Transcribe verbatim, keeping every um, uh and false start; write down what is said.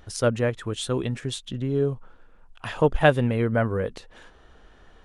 a subject which so interested you. I hope heaven may remember it.